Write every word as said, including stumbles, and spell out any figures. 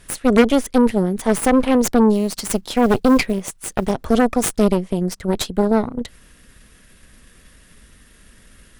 This religious influence has sometimes been used to secure the interests of that political state of things to which he belonged.